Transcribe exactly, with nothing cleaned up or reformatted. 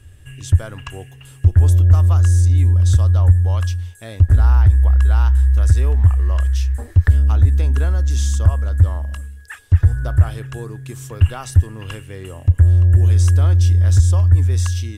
Espera um pouco, o posto tá vazio, é só dar o bote, é entrar, enquadrar, trazer o malote. Ali tem grana de sobra, dom. Dá pra repor o que foi gasto no Réveillon. O restante é só investir.